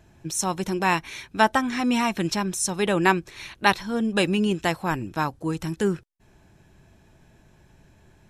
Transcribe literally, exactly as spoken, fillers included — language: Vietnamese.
so với tháng ba và tăng hai mươi hai phần trăm so với đầu năm, đạt hơn bảy mươi nghìn tài khoản vào cuối tháng tư.